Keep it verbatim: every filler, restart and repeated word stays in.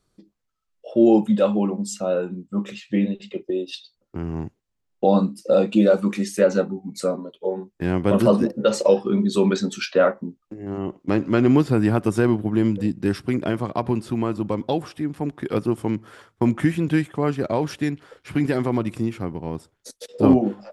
hohe Wiederholungszahlen, wirklich wenig Gewicht. Mhm. Und äh, gehe da wirklich sehr, sehr behutsam mit um. Ja, und versuche das auch irgendwie so ein bisschen zu stärken. Ja, mein, meine Mutter, die hat dasselbe Problem, die, der springt einfach ab und zu mal so beim Aufstehen vom, also vom, vom Küchentisch quasi aufstehen, springt die einfach mal die Kniescheibe raus. So. Oh.